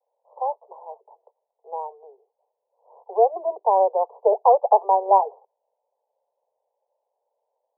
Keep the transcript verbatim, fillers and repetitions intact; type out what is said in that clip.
First my husband, now me. When will Paradox stay out of my life?